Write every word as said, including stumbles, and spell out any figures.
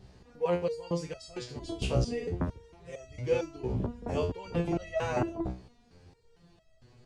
agora com as novas ligações que nós vamos fazer, é, ligando é, Otônia Vila Yara,